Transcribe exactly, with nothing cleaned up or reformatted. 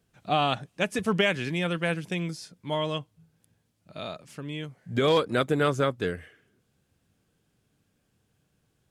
Uh, that's it for Badgers. Any other Badger things, Marlo, uh, from you? No, nothing else out there.